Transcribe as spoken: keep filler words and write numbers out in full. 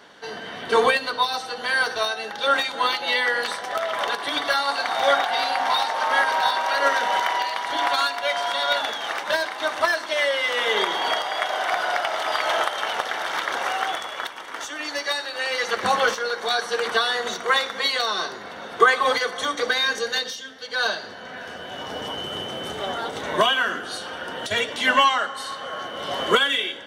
To win the Boston Marathon in thirty-one years, the two thousand fourteen Boston Marathon winner and two-time Dick Seven, Bev Kepleski. Shooting the gun today is the publisher of the Quad City Times, Greg Vion. Greg will give two commands and then shoot the gun. Runners, take your marks. Ready.